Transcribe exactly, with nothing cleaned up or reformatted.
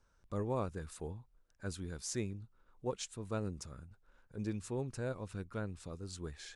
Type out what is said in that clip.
Barwa, therefore, as we have seen, watched for Valentine, and informed her of her grandfather's wish.